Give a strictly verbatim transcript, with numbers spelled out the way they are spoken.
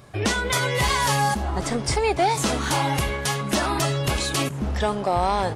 아, 참 춤이 돼? 그런 건